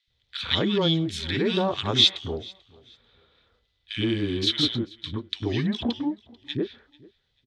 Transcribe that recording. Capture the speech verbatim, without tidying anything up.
会話にズレがある人。えー、ど、どういうこと？え